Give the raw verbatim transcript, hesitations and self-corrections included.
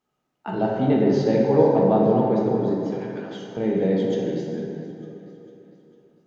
Alla fine del secolo abbandonò questa posizione per assumere idee socialiste.